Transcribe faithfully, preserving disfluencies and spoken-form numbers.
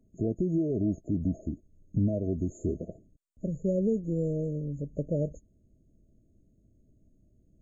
Стратегия русской души. Народы Севера. Археология вот такая вот